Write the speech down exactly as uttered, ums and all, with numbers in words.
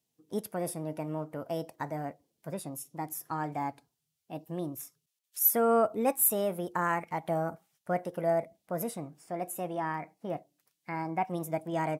each position you can move to eight other positions. That's all that it means. So let's say we are at a particular position. So let's say we are here, and that means that we are at